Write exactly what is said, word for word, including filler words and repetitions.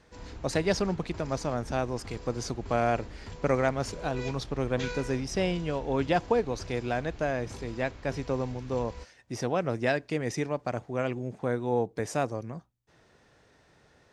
O sea, ya son un poquito más avanzados, que puedes ocupar programas, algunos programitas de diseño o ya juegos que la neta, este, ya casi todo el mundo dice, bueno, ya que me sirva para jugar algún juego pesado, ¿no?